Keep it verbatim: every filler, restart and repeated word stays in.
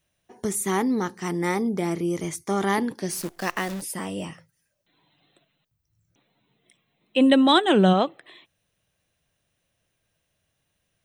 Pesan makanan dari restoran kesukaan saya. In the monologue,